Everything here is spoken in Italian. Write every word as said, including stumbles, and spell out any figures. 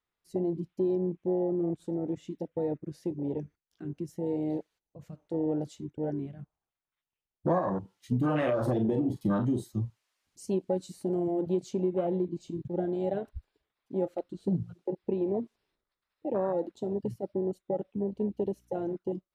questione di tempo non sono riuscita poi a proseguire, anche se ho fatto la cintura nera. Wow, cintura nera sarebbe l'ultima, giusto? Sì, poi ci sono dieci livelli di cintura nera, io ho fatto Mm. soltanto il primo, però diciamo che è stato uno sport molto interessante.